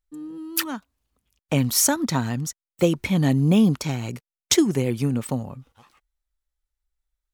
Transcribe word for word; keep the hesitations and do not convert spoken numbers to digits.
And sometimes they pin a name tag to their uniform.